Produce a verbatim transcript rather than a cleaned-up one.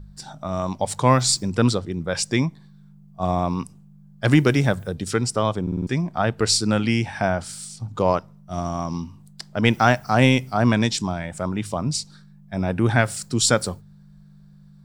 Um, of course, in terms of investing, um, everybody have a different style of investing. I personally have got, um, I mean, I, I, I manage my family funds, and I do have two sets of